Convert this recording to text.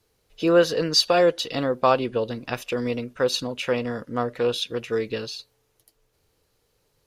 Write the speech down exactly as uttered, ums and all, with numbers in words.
He was inspired to enter bodybuilding after meeting personal trainer Marcos Rodriguez.